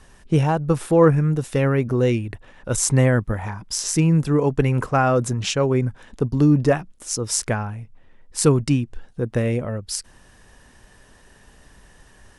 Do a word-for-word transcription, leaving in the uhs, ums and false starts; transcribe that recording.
He had before him the fairy glade, a snare perhaps, seen through opening clouds and showing the blue depths of sky, so deep that they are obscure.